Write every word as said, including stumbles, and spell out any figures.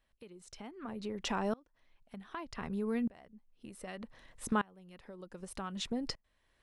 "It is ten, my dear child, and high time you were in bed," he said, smiling at her look of astonishment.